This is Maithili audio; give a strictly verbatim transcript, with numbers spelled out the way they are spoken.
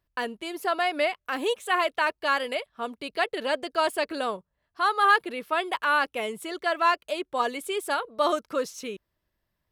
अन्तिम समयमे अहींक सहायताक कारणेँ हम टिकट रद्द कऽ सकलहुँ। हम अहाँक रिफन्ड आ कैन्सिल करबाक एहि पॉलिसीसँ बहुत खुस छी।